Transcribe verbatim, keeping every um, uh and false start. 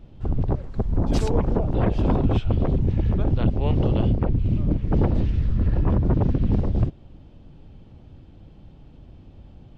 Хорошо, хорошо. Да? Так, вон туда.